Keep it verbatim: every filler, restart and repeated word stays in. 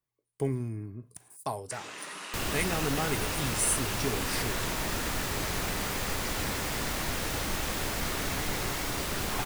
嘣，爆炸。Bengal the money 的意思就是